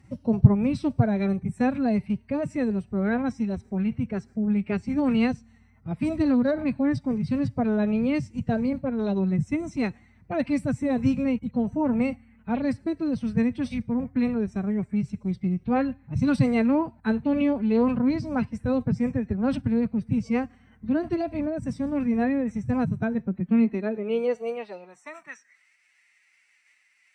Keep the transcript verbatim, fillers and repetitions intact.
compromiso para garantizar la eficacia de los programas y las políticas públicas idóneas a fin de lograr mejores condiciones para la niñez y también para la adolescencia, para que ésta sea digna y conforme al respeto de sus derechos y por un pleno desarrollo físico y espiritual. Así lo señaló Antonio León Ruiz, magistrado presidente del Tribunal Superior de Justicia, durante la primera sesión ordinaria del Sistema Estatal de Protección Integral de Niñas, Niños y Adolescentes.